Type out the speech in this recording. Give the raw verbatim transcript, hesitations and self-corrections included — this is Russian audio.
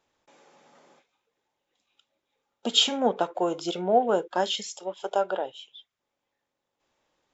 почему такое дерьмовое качество фотографий